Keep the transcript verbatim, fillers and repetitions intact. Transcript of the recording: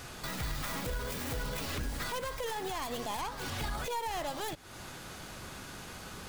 팔 번 클럽이 아닌가요? 티아라 여러분,